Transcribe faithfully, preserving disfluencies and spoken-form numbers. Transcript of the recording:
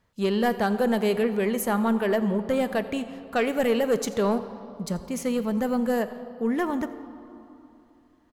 எல்லா தங்க நகைகள் வெள்ளி சாமான்களை மூட்டையா கட்டி கழிவறையில வச்சுட்டோம். ஜப்தி செய்ய வந்தவங்க உள்ள வந்து